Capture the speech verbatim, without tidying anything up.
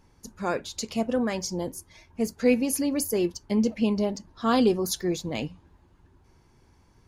approach to capital maintenance has previously received independent, high-level scrutiny.